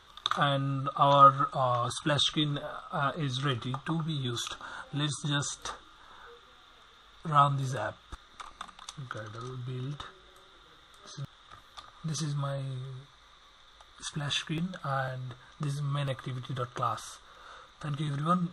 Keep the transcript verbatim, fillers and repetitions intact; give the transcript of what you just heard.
and our uh, splash screen uh, is ready to be used. Let's just run this app. Gradle build. This is my splash screen and this is main activity.class. Thank you everyone.